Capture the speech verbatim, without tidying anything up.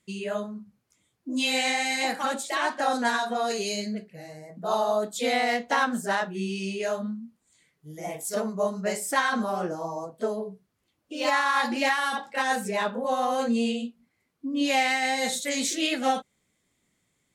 ją. Nie chodź, tato, na wojenkę, bo cię tam zabiją. Lecą bomby z samolotu, jak jabłka z jabłoni, nieszczęśliwo